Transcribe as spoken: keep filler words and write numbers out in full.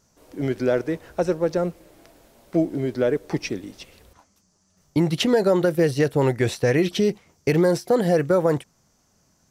ümidlərdir. Azərbaycan bu ümidləri puç eləyəcək. İndiki məqamda vəziyyət onu göstərir ki, Ermənistan hərbi avantur